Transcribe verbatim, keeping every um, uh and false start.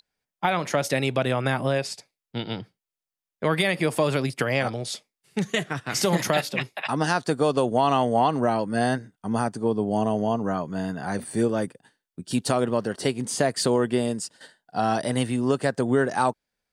I don't trust anybody on that list. Mm-mm. Organic U F Os, or at least they're animals. I still don't trust them. I'm gonna have to go the one-on-one route, man. I'm gonna have to go the one-on-one route, man. I feel like we keep talking about they're taking sex organs, uh, and if you look at the weird alcohol